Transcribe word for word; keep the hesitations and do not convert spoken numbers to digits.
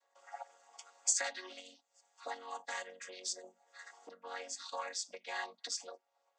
Suddenly, one more paratrooper, the boy's horse began to slow.